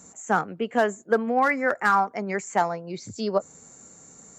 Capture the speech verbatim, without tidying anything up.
some, because the more you're out and you're selling, you see what